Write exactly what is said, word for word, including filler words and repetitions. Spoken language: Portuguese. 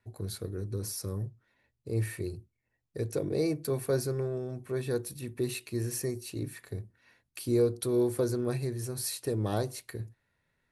com sua graduação. Enfim, eu também estou fazendo um projeto de pesquisa científica que eu estou fazendo uma revisão sistemática